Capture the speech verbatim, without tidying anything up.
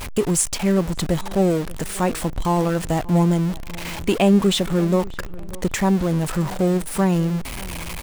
It was terrible to behold the frightful pallor of that woman, the anguish of her look, the trembling of her whole frame.